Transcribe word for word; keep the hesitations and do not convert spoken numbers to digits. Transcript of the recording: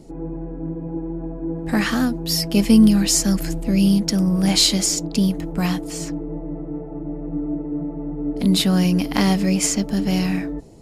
Perhaps giving yourself three delicious deep breaths, enjoying every sip of air